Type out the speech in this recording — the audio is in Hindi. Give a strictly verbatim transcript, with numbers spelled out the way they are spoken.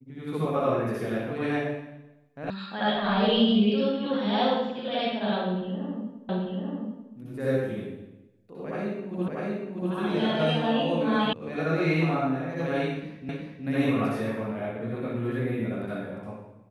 क्योंकि उसको पता था मैंने चला है, तो ये है। पर आएगी तो जो है उसकी तो लाइफ खराब होगी ना। एग्जैक्टली। तो भाई कुछ भी है अगर वो भी, तो मेरा तो यही मानना है कि भाई नहीं होना चाहिए कॉन्ट्रैक्ट, तो कंक्लूजन यही निकलता है मेरा तो।